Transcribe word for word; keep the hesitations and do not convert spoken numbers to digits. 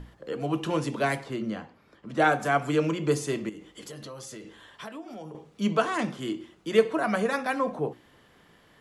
mu butunzi bwa Kenya byazavuye muri B C B ivyo byose hari umuntu ibanki irekura amahera ngana uko